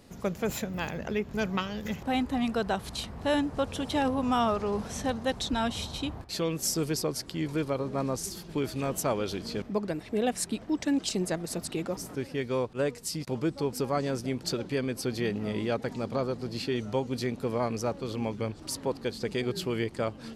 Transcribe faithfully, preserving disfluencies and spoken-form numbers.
konfesjonalny, ale normalnie. Pamiętam jego dowcip. Pełen poczucia humoru, serdeczności. Ksiądz Wysocki wywarł na nas wpływ na całe życie. Bogdan Chmielewski, uczeń księdza Wysockiego. Z tych jego lekcji, pobytu, obcowania z nim czerpiemy codziennie. I ja tak naprawdę to dzisiaj Bogu dziękowałem za to, że mogłem spotkać takiego człowieka.